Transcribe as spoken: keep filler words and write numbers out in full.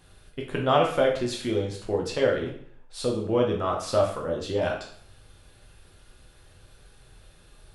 It could not affect his feelings towards Harry, so the boy did not suffer as yet.